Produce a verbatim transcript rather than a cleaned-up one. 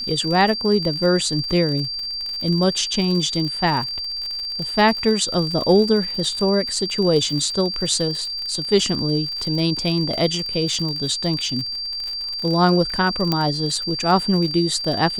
is radically diverse in theory and much changed in fact. The factors of the older historic situation still persist sufficiently to maintain the educational distinction, along with compromises which often reduce the